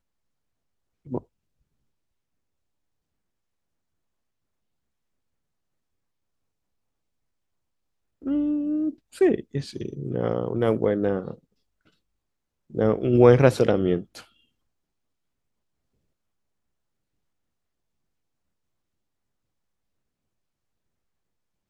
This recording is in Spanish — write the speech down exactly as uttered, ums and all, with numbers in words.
Bu- Mm, sí, sí, una, una buena, una- un buen razonamiento.